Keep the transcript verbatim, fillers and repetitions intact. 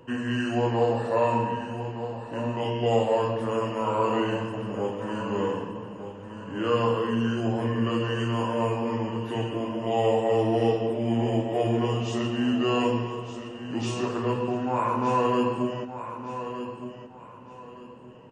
والأرحام إن الله كان عليكم رقيبا يا أيها الذين آمنوا اتقوا الله وقولوا قولا سديدا يصلح لكم أعمالكم